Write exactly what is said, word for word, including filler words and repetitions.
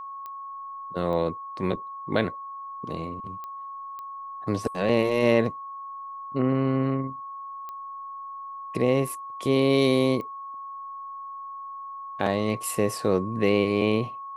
No, tú me- bueno, eh, vamos a ver. Mm, ¿crees que hay exceso de